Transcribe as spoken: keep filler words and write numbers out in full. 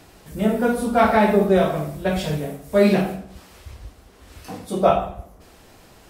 नेमकं चुका काय करतोय आपण लक्षात घ्या. पहिला चुका